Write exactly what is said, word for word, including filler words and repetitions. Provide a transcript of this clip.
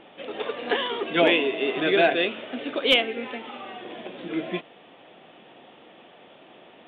Yo, wait, is he gonna sing? Yeah, he's gonna sing.